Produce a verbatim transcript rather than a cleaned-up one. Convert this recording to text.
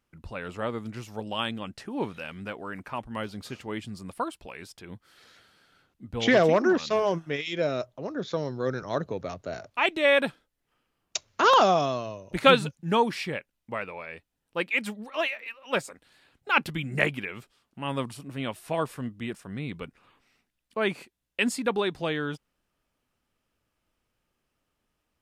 players rather than just relying on two of them that were in compromising situations in the first place to build. Gee, I wonder if someone made a. I wonder if someone wrote an article about that. I did. Oh, because no shit. By the way, like it's really listen, not to be negative. I'm not, you know, far from be it from me, but like N C double A players.